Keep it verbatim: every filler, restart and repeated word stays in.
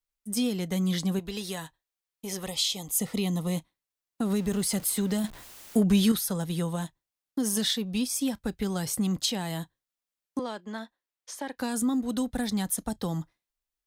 Дели до нижнего белья. Извращенцы хреновые. Выберусь отсюда, убью Соловьева. Зашибись, я попила с ним чая. Ладно, с сарказмом буду упражняться потом.